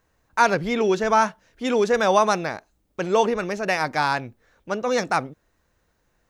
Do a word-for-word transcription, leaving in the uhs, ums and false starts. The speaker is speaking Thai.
อ่ะแต่พี่รู้ใช่ปะพี่รู้ใช่ไหมว่ามันอ่ะเป็นโรคที่มันไม่แสดงอาการมันต้องอย่างต่ำ